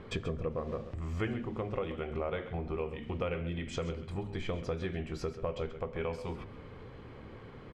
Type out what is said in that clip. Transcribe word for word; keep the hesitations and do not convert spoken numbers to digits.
kontrabanda. W wyniku kontroli węglarek mundurowi udaremnili przemyt dwa tysiące dziewięćset paczek papierosów